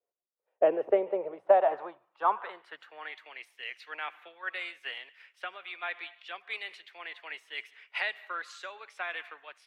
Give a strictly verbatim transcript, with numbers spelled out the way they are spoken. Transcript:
And the same thing can be said as we jump into twenty twenty-six. We're now four days in. Some of you might be jumping into twenty twenty-six head first, so excited for what's